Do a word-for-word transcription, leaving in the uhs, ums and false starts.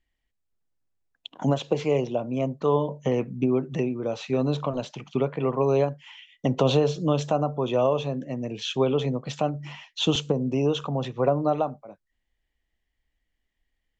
una especie de aislamiento eh, de vibraciones con la estructura que los rodean. Entonces no están apoyados en, en el suelo, sino que están suspendidos como si fueran una lámpara.